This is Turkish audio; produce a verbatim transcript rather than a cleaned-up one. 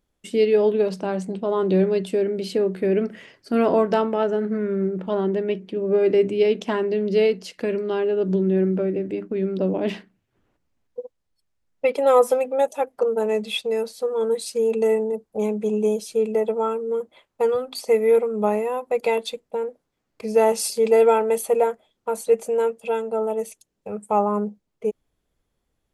yeri yol göstersin falan diyorum. Açıyorum bir şey okuyorum. Sonra oradan bazen hmm falan demek ki bu böyle diye kendimce çıkarımlarda da bulunuyorum. Böyle bir huyum da var. Peki Nazım Hikmet hakkında ne düşünüyorsun? Onun şiirlerini, yani bildiğin şiirleri var mı? Ben onu seviyorum bayağı ve gerçekten güzel şiirleri var. Mesela Hasretinden Prangalar Eskittim falan